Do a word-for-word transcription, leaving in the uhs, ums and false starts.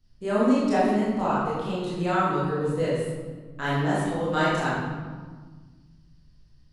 The only definite thought that came to the onlooker was this: I must hold my tongue.